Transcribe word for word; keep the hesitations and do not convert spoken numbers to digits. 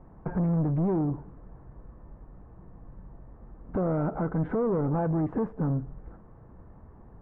happening into view, the, our controller library system